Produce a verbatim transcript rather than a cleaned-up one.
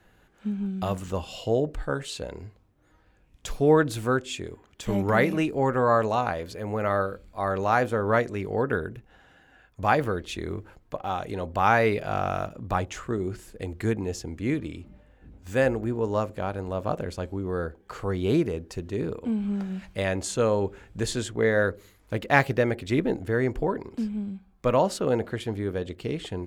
mm-hmm. of the whole person towards virtue, to rightly order our lives. And when our, our lives are rightly ordered by virtue, uh, you know, by uh, by truth and goodness and beauty, then we will love God and love others like we were created to do. Mm-hmm. And so this is where, like, academic achievement, very important. Mm-hmm. But also in a Christian view of education,